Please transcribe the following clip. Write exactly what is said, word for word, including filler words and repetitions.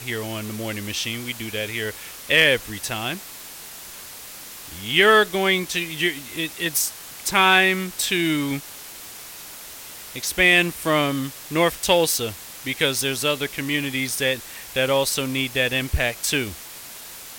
here on the Morning Machine. We do that here every time. You're going to, you're, it, it's time to expand from North Tulsa, because there's other communities that, that also need that impact too.